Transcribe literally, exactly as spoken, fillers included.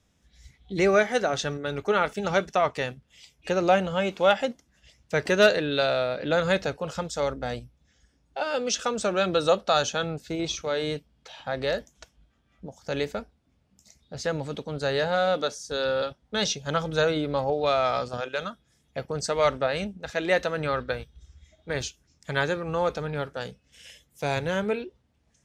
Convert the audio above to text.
ليه واحد؟ عشان ما نكون عارفين الهايت بتاعه كام. كده اللاين هايت واحد، فكده اللاين هايت هيكون خمسة واربعين. آه مش خمسة واربعين بالظبط عشان في شوية حاجات مختلفة، بس هي المفروض تكون زيها، بس آه ماشي هناخد زي ما هو ظاهر لنا، هيكون سبعة واربعين، نخليها تمانية واربعين. ماشي هنعتبر ان هو تمانية واربعين. فهنعمل